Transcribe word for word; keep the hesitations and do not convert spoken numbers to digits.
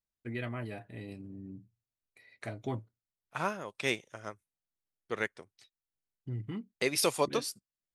Riviera Maya, en Cancún. Ah, okey, ajá, correcto. Ujú. He visto fotos